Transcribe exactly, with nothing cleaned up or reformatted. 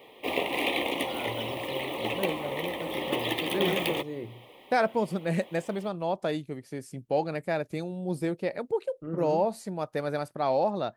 Cara, pronto, né, nessa mesma nota aí que eu vi que você se empolga, né, cara, tem um museu que é, é um pouquinho uhum. próximo até, mas é mais pra orla,